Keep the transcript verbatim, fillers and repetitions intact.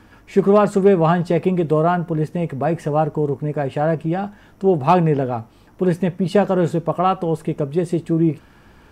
शुक्रवार सुबह वाहन चेकिंग के दौरान पुलिस ने एक बाइक सवार को रुकने का इशारा किया तो वो भागने लगा। पुलिस ने पीछा कर उसे पकड़ा तो उसके कब्जे से चोरी